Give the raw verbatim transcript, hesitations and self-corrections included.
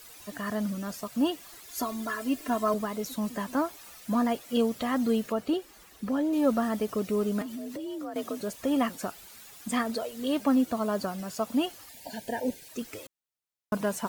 कारण हुन सक्ने सम्भावित प्रभावबारे सोच्दा त मलाई एउटा दुईपट्टि बलियो बाँधेको डोरीमा हिँड्दै गरेको जस्तै लाग्छ, जहाँ जहिले पनि तल झर्न सक्ने खतरा उत्तिकै पर्दछ।